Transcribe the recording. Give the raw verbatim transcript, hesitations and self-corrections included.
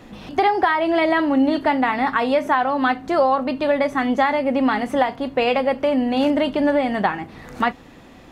ഇത്തരം കാര്യങ്ങളെല്ലാം മുന്നിൽ കണ്ടാണ് ഐ എസ് ആർ ഒ മറ്റു ഓർബിറ്റുകളുടെ സഞ്ചാരഗതി മനസ്സിലാക്കി പേടകത്തെ നിയന്ത്രിക്കുന്നത് എന്നതാണ്